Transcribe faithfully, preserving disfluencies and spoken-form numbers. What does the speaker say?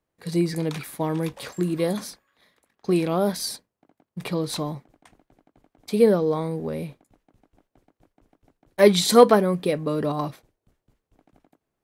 Because he's gonna be Farmer Cletus. Cletus. And kill us all. Taking it a long way. I just hope I don't get mowed off.